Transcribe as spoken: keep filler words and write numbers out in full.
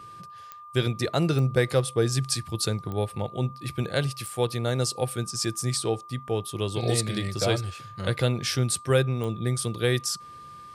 während die anderen Backups bei siebzig Prozent geworfen haben. Und ich bin ehrlich, die forty-niners Offense ist jetzt nicht so auf Deep Balls oder so nee, ausgelegt. Nee, nee, das heißt, ja. er kann schön spreaden und links und rechts